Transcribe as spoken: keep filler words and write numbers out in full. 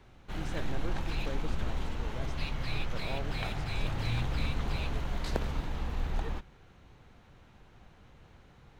He sent members of his bravest knights to arrest them, but all without success.